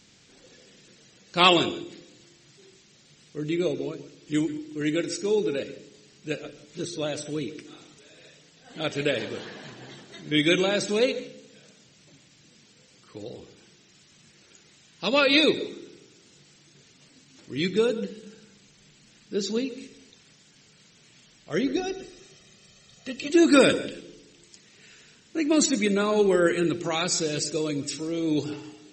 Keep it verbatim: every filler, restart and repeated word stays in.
Colin, where'd you go, boy? You where you go to school today? The, this last week. Not today, but were you good last week? Cool. How about you? Were you good this week? Are you good? Did you do good? I think most of you know we're in the process going through